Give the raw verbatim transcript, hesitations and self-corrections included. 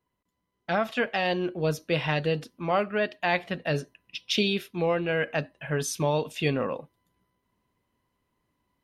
After Anne was beheaded, Margaret acted as chief mourner at her small funeral.